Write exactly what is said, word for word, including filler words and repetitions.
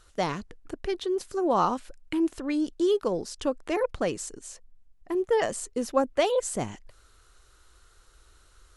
that, the pigeons flew off, and three eagles took their places. And this is what they said.